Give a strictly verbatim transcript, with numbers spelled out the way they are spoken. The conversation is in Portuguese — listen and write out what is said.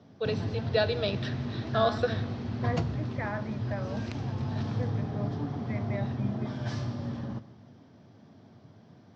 por esse tipo de alimento. Nossa. Tá explicado, então. Se a pessoa entender assim.